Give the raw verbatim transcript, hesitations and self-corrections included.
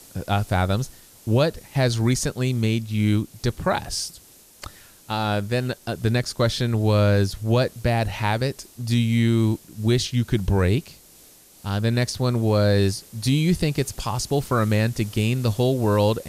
uh, fathoms. What has recently made you depressed? Uh, then uh, the next question was, what bad habit do you wish you could break? Uh, the next one was, do you think it's possible for a man to gain the whole world